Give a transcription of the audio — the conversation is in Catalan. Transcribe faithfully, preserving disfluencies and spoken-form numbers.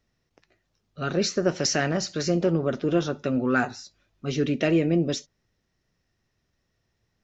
La resta de façanes presenten obertures rectangulars, majoritàriament bastides.